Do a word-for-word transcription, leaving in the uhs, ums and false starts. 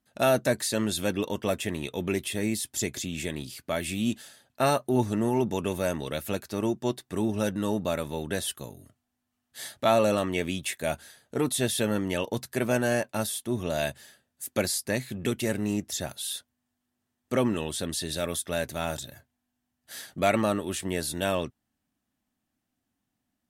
A tak jsem zvedl otlačený obličej z překřížených paží a uhnul bodovému reflektoru pod průhlednou barovou deskou. Pálela mě víčka, ruce jsem měl odkrvené a stuhlé, v prstech dotěrný třas. Promnul jsem si zarostlé tváře. Barman už mě znal.